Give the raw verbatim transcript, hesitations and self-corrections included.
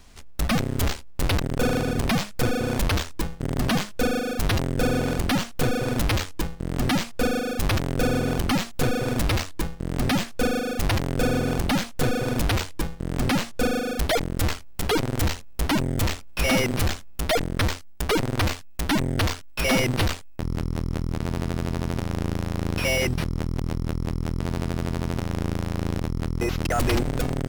Is coming.